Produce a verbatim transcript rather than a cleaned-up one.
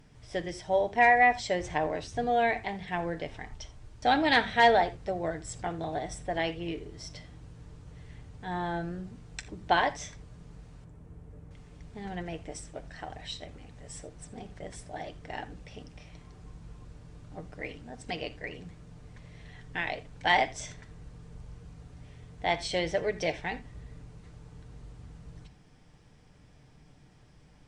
So this whole paragraph shows how we're similar and how we're different. So I'm going to highlight the words from the list that I used. Um, but, and I'm going to make this, what color should I make this? Let's make this like um, pink or green. Let's make it green. All right, but that shows that we're different.